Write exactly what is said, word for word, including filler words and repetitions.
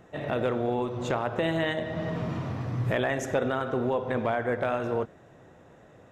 अगर वो चाहते हैं अलायंस करना तो वो अपने बायोडाटा और